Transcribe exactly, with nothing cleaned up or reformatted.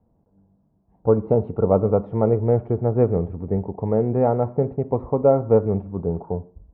Policjanci prowadzą zatrzymanych mężczyzn na zewnątrz budynku komendy, a następnie po schodach wewnątrz budynku.